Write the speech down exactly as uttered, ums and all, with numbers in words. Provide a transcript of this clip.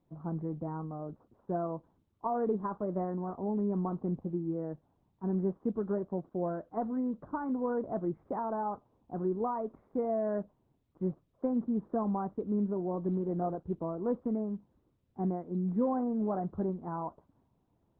hundred downloads. So already halfway there, and we're only a month into the year. And I'm just super grateful for every kind word, every shout out, every like, share. Just thank you so much. It means the world to me to know that people are listening and they're enjoying what I'm putting out.